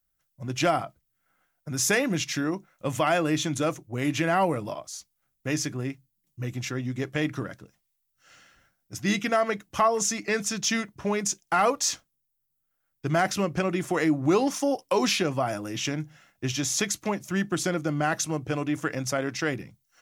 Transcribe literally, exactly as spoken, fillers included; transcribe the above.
on the job. And the same is true of violations of wage and hour laws, basically making sure you get paid correctly. As the Economic Policy Institute points out, the maximum penalty for a willful OSHA violation is just six point three percent of the maximum penalty for insider trading.